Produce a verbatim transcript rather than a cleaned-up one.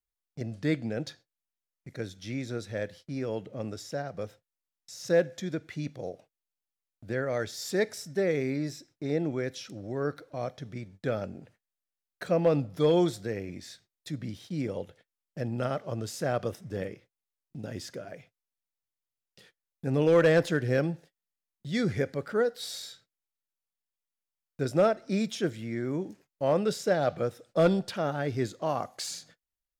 indignant because Jesus had healed on the Sabbath, said to the people, "There are six days in which work ought to be done. Come on those days to be healed, and not on the Sabbath day." Nice guy. And the Lord answered him, "You hypocrites! Does not each of you on the Sabbath untie his ox